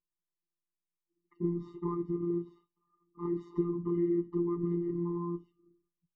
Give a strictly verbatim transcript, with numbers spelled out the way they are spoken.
In spite of this, I still believe there were many Mars.